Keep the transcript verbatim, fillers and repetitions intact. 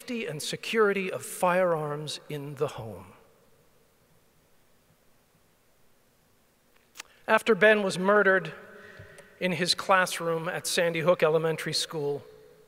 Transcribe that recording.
safety and security of firearms in the home. After Ben was murdered in his classroom at Sandy Hook Elementary School,